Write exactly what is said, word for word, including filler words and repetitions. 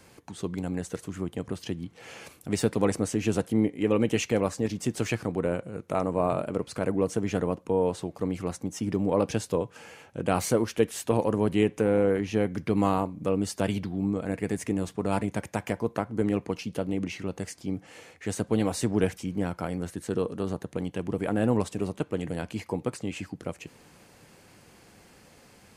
působí na Ministerstvu životního prostředí. Vysvětlovali jsme si, že zatím je velmi těžké vlastně říci, co všechno bude ta nová evropská regulace vyžadovat po soukromých vlastnících domů, ale přesto dá se už teď z toho odvodit, že kdo má velmi starý dům, energeticky nehospodárný, tak tak jako tak by měl počítat v nejbližších letech s tím, že se po něm asi bude chtít nějaká investice do, do zateplení té budovy a nejenom vlastně do zateplení, do nějakých komplexnějších úprav.